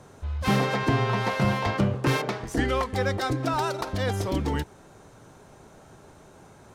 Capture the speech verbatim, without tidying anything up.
Si no quiere cantar, eso no